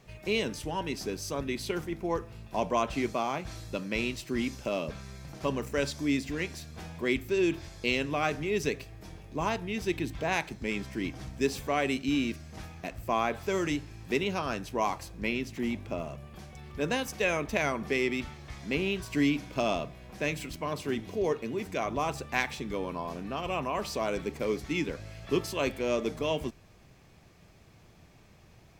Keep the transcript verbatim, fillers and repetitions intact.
And Swami Says Sunday Surf Report, all brought to you by the Main Street Pub. Home of fresh squeezed drinks, great food, and live music. Live music is back at Main Street this Friday Eve at five thirty. Vinnie Hines rocks Main Street Pub. Now that's downtown, baby. Main Street Pub. Thanks for sponsoring the report, and we've got lots of action going on, and not on our side of the coast either. Looks like uh, the Gulf is